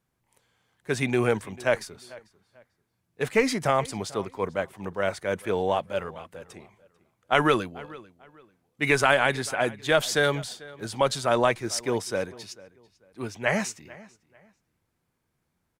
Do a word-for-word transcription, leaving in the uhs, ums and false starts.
because he knew him from Texas. If Casey Thompson was still the quarterback from Nebraska, I'd feel a lot better about that team. I really would. Because I, I just, I, Jeff Sims, as much as I like his skill set, it just it was nasty.